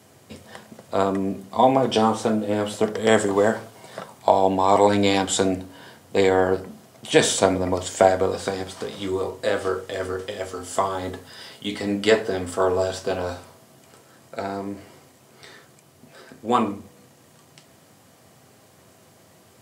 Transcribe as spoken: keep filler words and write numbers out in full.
Um, all my Johnson amps, they're everywhere. All modeling amps, and they are just some of the most fabulous amps that you will ever, ever, ever find. You can get them for less than a um, one